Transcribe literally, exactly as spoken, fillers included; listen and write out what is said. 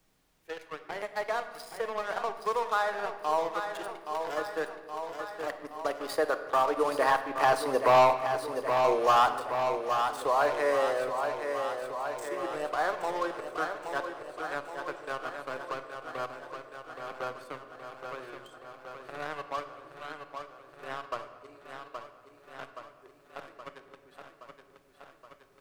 I, I got similar. I'm a little higher than all of them, just because they're, like, like we said, they're probably going to have to be passing the ball, passing the ball a lot, the ball a lot. So I have, so I have, so I have, I have them all the way back. And I have a mark, and I have a mark down by, down by, down by.